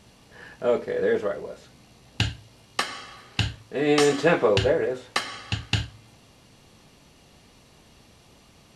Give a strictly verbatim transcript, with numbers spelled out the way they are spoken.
Okay, there's where I was. And tempo, there it is.